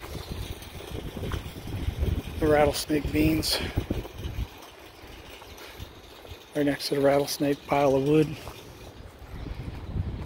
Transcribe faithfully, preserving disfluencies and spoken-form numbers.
the rattlesnake beans. Right next to the rattlesnake pile of wood.